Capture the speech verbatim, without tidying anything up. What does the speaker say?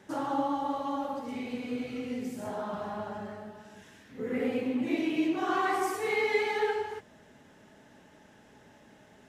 Bring me my spirit.